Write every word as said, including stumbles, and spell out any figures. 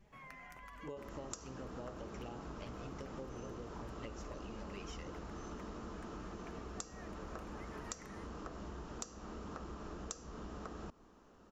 What caused Singapore to clock an Interpol Global Complex for Innovation?